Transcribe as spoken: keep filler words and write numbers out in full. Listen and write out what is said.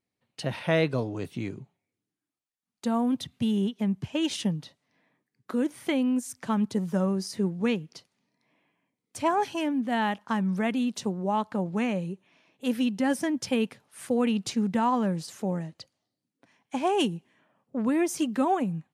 to haggle with you. Don't be impatient. Good things come to those who wait. Tell him that I'm ready to walk away if he doesn't take forty-two dollars for it. Hey, where's he going?